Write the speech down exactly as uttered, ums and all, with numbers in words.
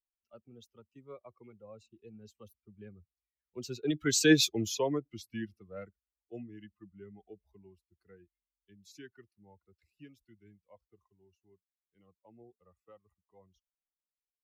administratiewe akkommodasie en NSFAS probleme. Ons is in die proses om saam met bestuur te werk om hierdie probleme opgelos te kry en seker te maak dat geen student agtergelos word en dat almal 'n regverdige kans